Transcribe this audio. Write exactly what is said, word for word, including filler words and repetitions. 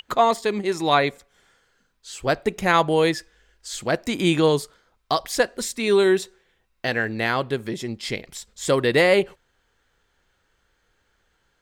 cost him his life. Swept the Cowboys, swept the Eagles, upset the Steelers, and are now division champs. So today,